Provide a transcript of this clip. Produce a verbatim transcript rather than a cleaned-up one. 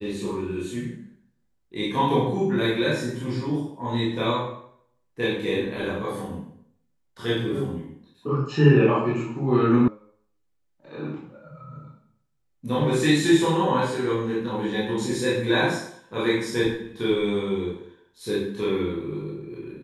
sur le dessus. Et quand on coupe, la glace est toujours en état tel quel, elle n'a pas fondu, très peu fondu. Ok, alors que du coup, euh, l'homme... euh, Non, mais c'est c'est son nom, hein, c'est l'omelette norvégienne. Donc c'est cette glace avec cette, euh, cette, euh,